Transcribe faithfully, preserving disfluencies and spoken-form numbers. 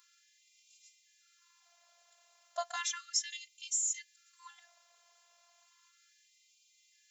Покажи озеро Иссык-Куль.